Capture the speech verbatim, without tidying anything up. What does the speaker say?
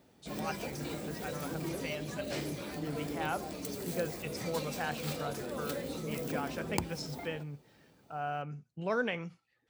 Watching, I don't know how many fans that we really have, because it's more of a passion project for me and Josh. I think this has been um, learning